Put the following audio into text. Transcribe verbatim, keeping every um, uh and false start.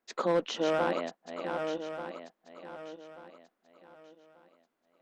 It's called Jiraiya.